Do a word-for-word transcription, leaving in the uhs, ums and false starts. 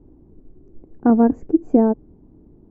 Аварский театр.